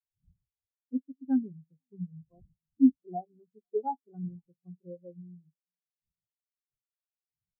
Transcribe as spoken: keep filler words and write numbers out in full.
Effettivamente, comunque, Hitler non si schierò solamente contro il Regno Unito.